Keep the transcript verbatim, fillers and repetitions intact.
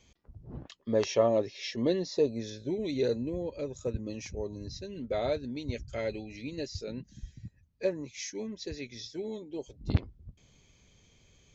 Maca ad kecmen s agezdu yernu ad xedmen ccɣel-nsen mbeɛd mi niqal ugin-asen ad nekcem s agezdu d uxeddim.